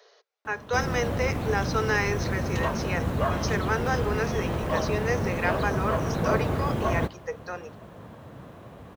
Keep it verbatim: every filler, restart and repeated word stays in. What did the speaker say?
Actualmente, la zona es residencial, conservando algunas edificaciones de gran valor histórico y arquitectónico.